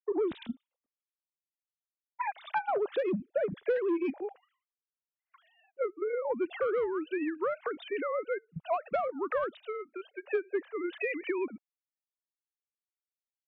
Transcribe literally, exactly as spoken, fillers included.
On the turnovers that you referenced, you know, as I talked about in regards to the statistics of this game, if you look